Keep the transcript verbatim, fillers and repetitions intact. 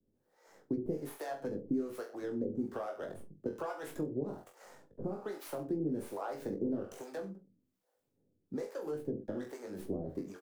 We take a step and it feels like we're making progress. But progress to what? To conquering something in this life and in our kingdom? Make a list of everything in this life that you